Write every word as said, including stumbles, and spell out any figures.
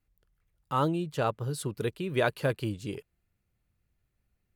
आङि चापः सूत्र की व्याख्या कीजिए